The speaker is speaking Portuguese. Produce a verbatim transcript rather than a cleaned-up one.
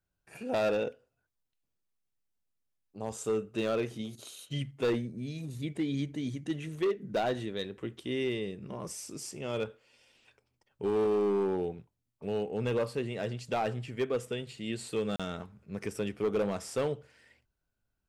Cara, nossa, tem hora que irrita, e irrita, irrita, irrita de verdade, velho. Porque, nossa senhora, o, o, o negócio a gente, a gente dá, a gente vê bastante isso na, na questão de programação.